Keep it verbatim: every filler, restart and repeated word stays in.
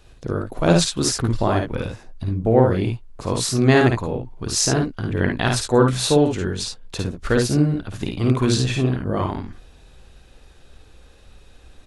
The request was complied with, and Bori, closely manacled, was sent under an escort of soldiers to the prison of the Inquisition at Rome.